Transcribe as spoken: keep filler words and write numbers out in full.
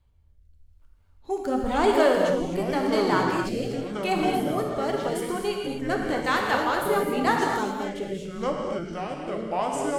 હું ગભરાઈ ગયો છું કે તમને લાગે છે કે હું ફોન પર વસ્તુની ઉપલબ્ધતા તપાસ્યા વિના દુકાન પર જઈશ.